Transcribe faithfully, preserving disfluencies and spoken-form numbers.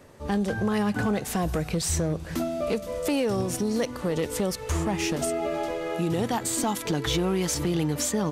And my iconic fabric is silk. It feels liquid, it feels precious. You know that soft, luxurious feeling of silk?